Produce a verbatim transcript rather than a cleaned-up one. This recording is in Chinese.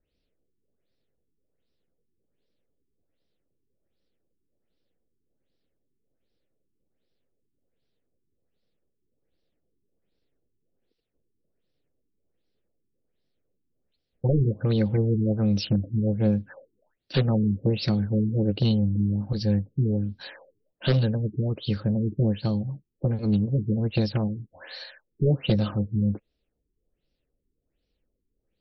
我有时候也会遇到这种情况，就是见到某些小说或者电影啊，或者剧啊，他们的那个标题和那个介绍，或那个名字和那个介绍，都写的好像